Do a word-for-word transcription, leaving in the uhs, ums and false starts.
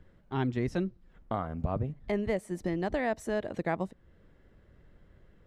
I'm Jason. I'm Bobby. And this has been another episode of the Gravel...